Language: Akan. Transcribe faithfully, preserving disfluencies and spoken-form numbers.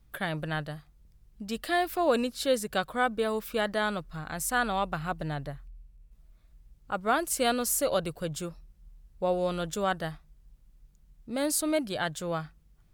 Kran benada. Di kan fa w'ani kyerɛ sikakorabea hɔ fiada anɔpa ansa na waba ha benada. Aberanteɛ no se ɔde kwadwo. Wɔwɔ no dwoada. Me nso me de adwoa.